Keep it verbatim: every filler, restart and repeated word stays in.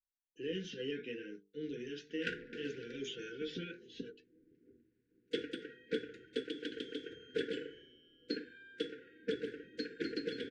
Lehen saiakeran ondo idaztea ez da gauza erraza izaten.